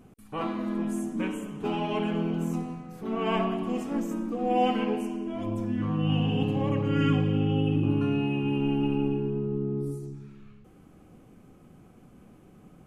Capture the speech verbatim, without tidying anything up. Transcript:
Factus est dominus, factus est dominus, atiutor meus.